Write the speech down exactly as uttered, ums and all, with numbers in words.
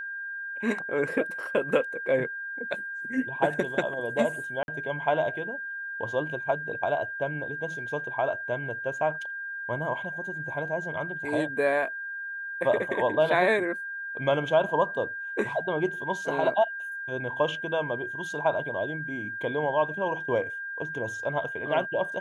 خدرتك أيوه. لحد بقى ما بدات سمعت كام حلقه كده، وصلت لحد الحلقه الثامنه، لقيت نفسي وصلت الحلقه الثامنه التاسعه، وانا واحنا في فتره امتحانات عايز عندي إيه امتحان. ده؟ ف... ف... والله مش انا فاكر، عارف. ما انا مش عارف ابطل، لحد ما جيت في نص آه. حلقه، في نقاش كده، ما بي... في نص الحلقه كانوا قاعدين بيتكلموا مع بعض كده، ورحت واقف، قلت بس انا هقفل، لان عارف آه. لو وقفت